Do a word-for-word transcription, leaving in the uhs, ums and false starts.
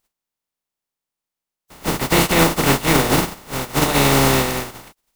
Gdy się urodziłem, w moim